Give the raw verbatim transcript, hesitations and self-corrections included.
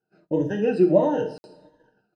Well, the thing is, it was.